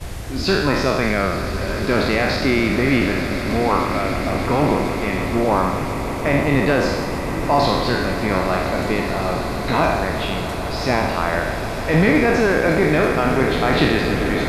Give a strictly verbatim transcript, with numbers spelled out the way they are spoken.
Certainly something of Dostoevsky, maybe even more uh, of Gogol in Warm, and, and it does also certainly feel like a bit of gut-wrenching satire. And maybe that's a, a good note on which I should just introduce